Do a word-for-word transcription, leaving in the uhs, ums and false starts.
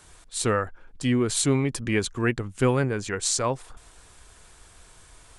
Sir, do you assume me to be as great a villain as yourself?